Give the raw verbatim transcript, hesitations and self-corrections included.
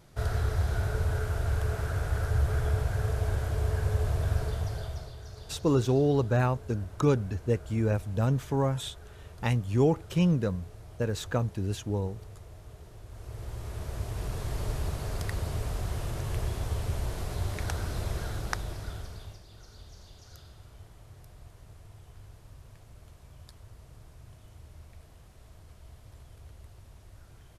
The gospel is all about the good that you have done for us and your kingdom that has come to this world.